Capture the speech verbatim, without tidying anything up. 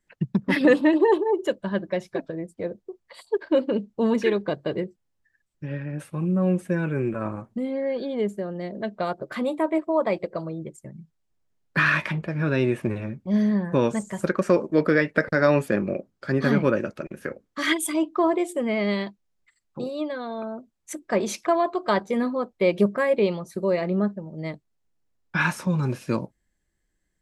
ちょっと恥ずかしかったですけど。面白かったです。えー、そんな温泉あるんだ。ねえ、いいですよね。なんか、あと、カニ食べ放題とかもいいですよね。ああ、カニ食べ放題いいですね。うん。そう、なんか、それこそ僕が行った加賀温泉もカニ食べはい。放題だったんですよ。ああ、最高ですね。そう、いいなぁ。そっか、石川とかあっちの方って魚介類もすごいありますもんね。ああ、そうなんですよ。